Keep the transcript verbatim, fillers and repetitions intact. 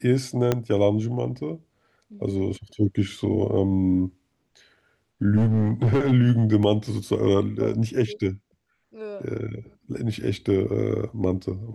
ehesten nennt, yalancı mantığı. Also Mhm. es ist wirklich so ähm, Lügen, lügende Mantı sozusagen, oder äh, nicht Okay. echte, Ja. äh, nicht echte äh, Mantı.